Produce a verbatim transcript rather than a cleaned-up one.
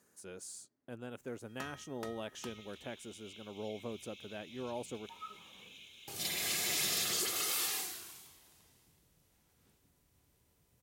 Texas, and then if there's a national election where Texas is going to roll votes up to that, you're also re-